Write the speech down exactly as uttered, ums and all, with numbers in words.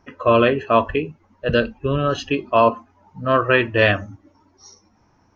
College hockey at the University of Notre Dame.